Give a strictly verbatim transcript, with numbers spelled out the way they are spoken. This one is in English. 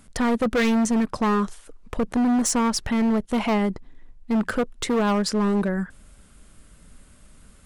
Tie the brains in a cloth, put them in the saucepan with the head, and cook two hours longer.